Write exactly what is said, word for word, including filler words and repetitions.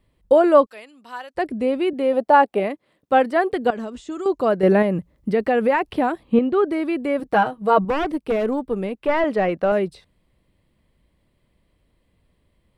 ओ लोकनि भारतक देवी देवताकेँ प्रजन्त गढ़ब शुरू कऽ देलनि, जकर व्याख्या हिन्दू देवी देवता वा बोद्ध केँ रूपमे कयल जाइत अछि।